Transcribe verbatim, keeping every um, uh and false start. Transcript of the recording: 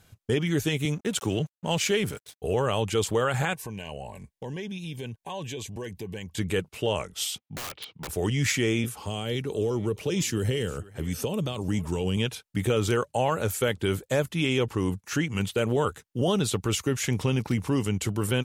Maybe you're thinking, it's cool, I'll shave it, or I'll just wear a hat from now on, or maybe even, I'll just break the bank to get plugs. But before you shave, hide, or replace your hair, have you thought about regrowing it? Because there are effective F D A-approved treatments that work. One is a prescription clinically proven to prevent